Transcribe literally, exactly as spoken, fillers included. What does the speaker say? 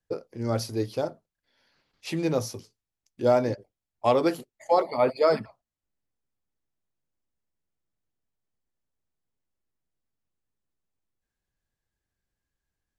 üniversitedeyken. Şimdi nasıl? Yani aradaki fark acayip.